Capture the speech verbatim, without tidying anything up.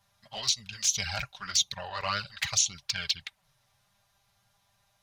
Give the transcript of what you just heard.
Außendienst der Herkules-Brauerei in Kassel tätig.